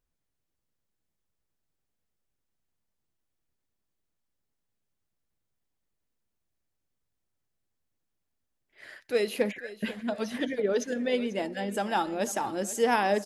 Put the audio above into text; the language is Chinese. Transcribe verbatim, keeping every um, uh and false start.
对，确实，确实，我觉得这个游戏的魅力点在于咱们两个想的接下来